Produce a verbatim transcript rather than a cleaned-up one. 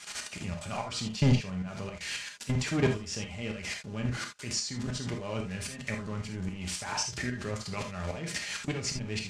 you know, an R C T showing that, but like intuitively saying, hey, like when it's super, super low as an infant and we're going through the fastest period of growth development in our life, we don't see innovation